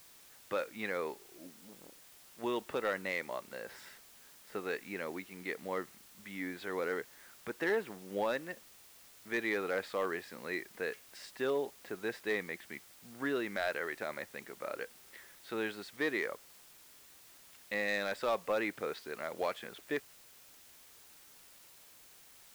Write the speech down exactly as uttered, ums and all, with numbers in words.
but, you know, we'll put our name on this so that, you know, we can get more views or whatever. But there is one video that I saw recently that still to this day makes me really mad every time I think about it. So there's this video, and I saw a buddy post it, and I watched it. It was fifty